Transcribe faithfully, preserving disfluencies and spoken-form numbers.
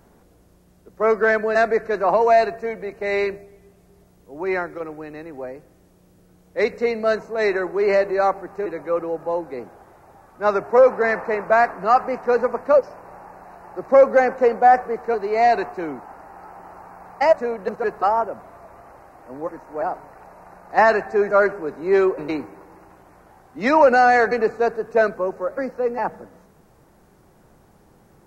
The program went out because the whole attitude became, well, we aren't going to win anyway. Eighteen months later, we had the opportunity to go to a bowl game. Now, the program came back not because of a coach. The program came back because of the attitude. Attitude doesn't at the bottom and work its way up. Attitude starts with you and me. You and I are going to set the tempo for everything that happens.